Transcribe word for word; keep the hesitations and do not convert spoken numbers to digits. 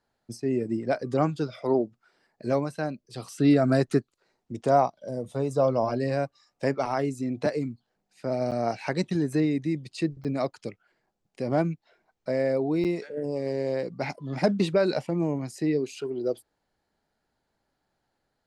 الرومانسية دي، لأ دراما الحروب، اللي هو مثلًا شخصية ماتت بتاع آآ فيزعلوا عليها، فيبقى عايز ينتقم، فالحاجات اللي زي دي بتشدّني أكتر، تمام، آآ و آآ باح ما باحبش بقى الأفلام الرومانسية والشغل ده بص